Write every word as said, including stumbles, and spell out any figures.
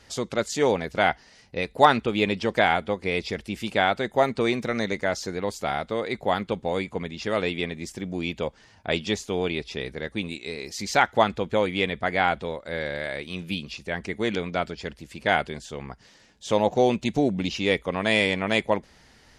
sottrazione tra eh, quanto viene giocato, che è certificato, e quanto entra nelle casse dello Stato e quanto poi, come diceva lei, viene distribuito ai gestori, eccetera. Quindi eh, si sa quanto poi viene pagato eh, in vincite, anche quello è un dato certificato, insomma. Sono conti pubblici, ecco, non è, non è qualcosa